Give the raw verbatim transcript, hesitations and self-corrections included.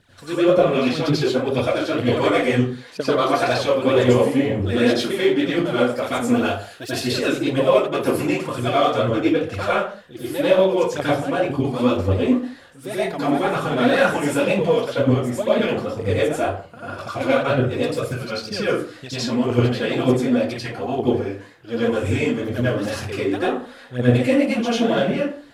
חזירי אותם לראשון ששמעו בחדשות, בגולגל, שמע בחדשות כל היופים, לישופים בדיוק, ואז קפצנו לשלישי, אז היא מאוד בתבנית מחזירה אותנו, אני בפתיחה, לפני הוגוורטס, לקח זמן לקרוא כבר דברים, וכמובן אנחנו נעלה, אנחנו נזרים פה עכשיו מאוד מספוילרים, אנחנו באמצע, אחרי הבאנו באמצע הספר השלישי, אז יש המון דברים שהיינו רוצים להגיד שקראו פה, ורבע מדהים, ומבנה ונחכה איתם, ואני כן אגיד משהו מעניין,